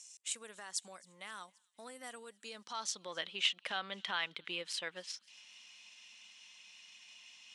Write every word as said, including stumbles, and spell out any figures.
She would have asked Morton now, only that it would be impossible that he should come in time to be of service.